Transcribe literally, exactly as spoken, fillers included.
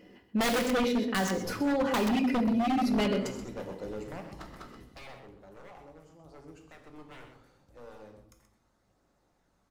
meditation as a tool, how you can use meditation.